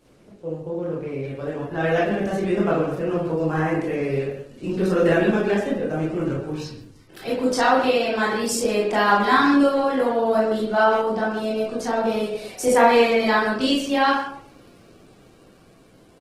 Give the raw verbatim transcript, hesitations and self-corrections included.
Un poco lo que podemos. La verdad que nos está sirviendo para conocernos un poco más entre, incluso los de la misma clase, pero también con otros cursos. He escuchado que en Madrid se está hablando, luego en Bilbao también he escuchado que se sabe de las noticias.